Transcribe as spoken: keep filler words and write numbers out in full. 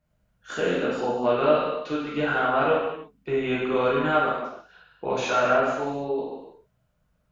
خیلی خب، حالا تو دیگه همه رو به یه گاری نبند، با شرف و